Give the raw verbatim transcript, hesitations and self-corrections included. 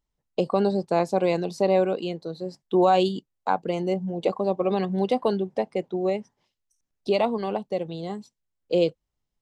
es cuando se está desarrollando el cerebro y entonces tú ahí aprendes muchas cosas, por lo menos muchas conductas que tú ves, quieras o no las terminas eh,